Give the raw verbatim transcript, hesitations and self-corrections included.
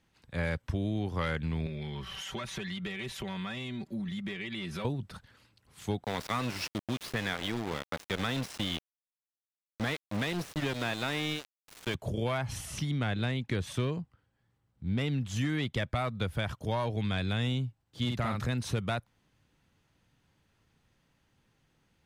euh, pour euh, nous soit se libérer soi-même ou libérer les autres, faut qu'on se rende jusqu'au bout du scénario. Euh, parce que même si même, même si le malin se croit si malin que ça, même Dieu est capable de faire croire au malin qui est en train de se battre